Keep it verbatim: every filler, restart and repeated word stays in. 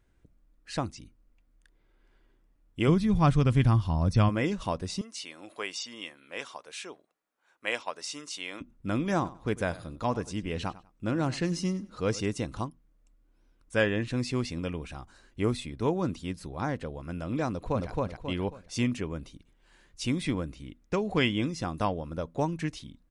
上集。有句话说得非常好，叫美好的心情会吸引美好的事物，美好的心情能量会在很高的级别上，能让身心和谐健康。在人生修行的路上，有许多问题阻碍着我们能量的扩展，比如心智问题、情绪问题，都会影响到我们的光之体。